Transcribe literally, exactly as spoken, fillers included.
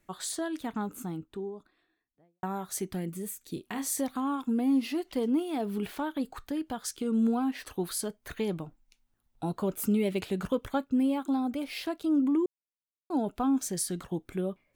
Alors, seuls quarante-cinq tours. D'ailleurs, c'est un disque qui est assez rare, mais je tenais à vous le faire écouter parce que moi, je trouve ça très bon. On continue avec le groupe rock néerlandais Shocking Blue. On pense à ce groupe-là.